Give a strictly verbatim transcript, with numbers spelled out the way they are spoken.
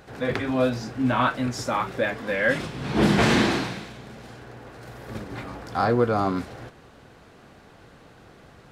It was not in stock back there. I would, um...